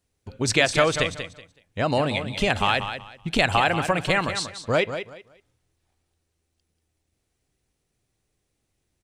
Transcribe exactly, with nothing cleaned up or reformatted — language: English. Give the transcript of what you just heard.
was guest hosting. Yeah, I'm owning it. You can't hide. You can't hide. I'm in front of cameras, right?